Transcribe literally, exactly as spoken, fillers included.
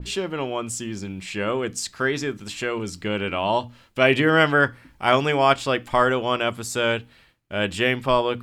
Should have been a one-season show. It's crazy that the show was good at all. But I do remember I only watched like part of one episode. Uh, Jane Public